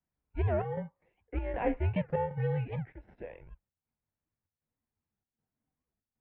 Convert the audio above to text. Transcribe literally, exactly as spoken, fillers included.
you know, and I think it's all really interesting.